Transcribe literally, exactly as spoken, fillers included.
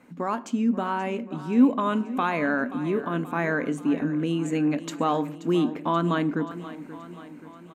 Brought to you by You on Fire. You on Fire is the amazing twelve-week online group